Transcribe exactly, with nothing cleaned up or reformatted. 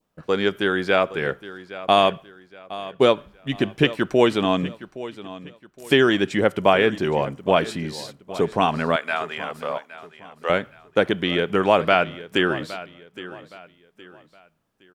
Plenty of theories out there. Uh, uh, well, you could pick your poison on theory that you have to buy into on why she's so prominent right now in the N F L, right? That could be, a, there are a lot of bad theories.